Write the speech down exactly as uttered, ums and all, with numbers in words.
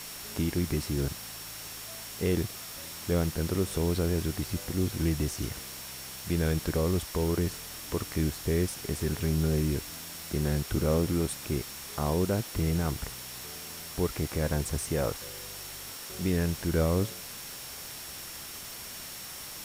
Tiro y de Sidón. Él, levantando los ojos hacia sus discípulos, les decía: Bienaventurados los pobres, porque de ustedes es el reino de Dios. Bienaventurados los que ahora tienen hambre, porque quedarán saciados. Bienaventurados